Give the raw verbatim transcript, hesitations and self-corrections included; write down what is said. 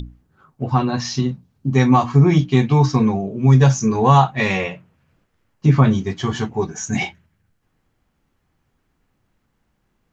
お話で、まあ古いけど、その思い出すのは、えー、ティファニーで朝食をですね。